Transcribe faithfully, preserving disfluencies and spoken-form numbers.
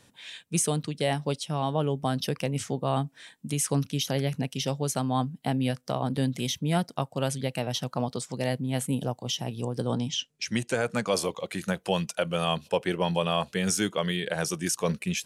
Viszont ugye, hogyha valóban csökkenni fog a diszkont kincstárjegyeknek is a hozama emiatt a döntés miatt, akkor az ugye kevesebb kamatot fog eredményezni lakossági oldalon is. És mit tehetnek azok, akiknek pont ebben a papírban van a pénzük, ami ehhez a diszkont kincs